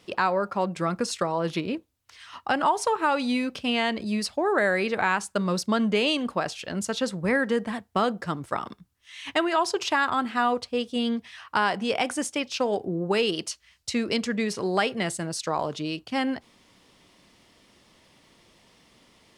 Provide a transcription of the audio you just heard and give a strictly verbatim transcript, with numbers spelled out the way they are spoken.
hour called Drunk Astrology, and also how you can use Horary to ask the most mundane questions, such as where did that bug come from? And we also chat on how taking uh, the existential weight to introduce lightness in astrology can